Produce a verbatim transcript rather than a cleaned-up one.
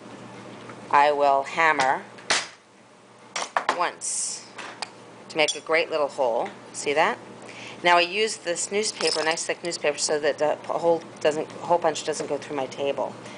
I will hammer once to make a great little hole. See that? Now I use this newspaper, nice thick newspaper, so that the hole doesn't, hole punch doesn't go through my table.